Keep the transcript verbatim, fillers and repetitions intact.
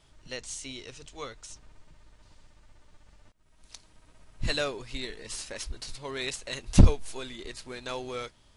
Let's see if it works. Hello, here is Phasma Tutorials, and hopefully it will now work.